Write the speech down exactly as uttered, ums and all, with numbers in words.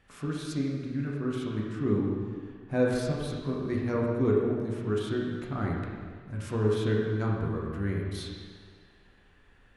first seemed universally true, have subsequently held good only for a certain kind and for a certain number of dreams.